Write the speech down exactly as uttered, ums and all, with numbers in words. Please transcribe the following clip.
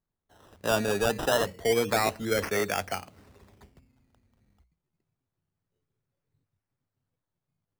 on the website of polar golf U S A dot com.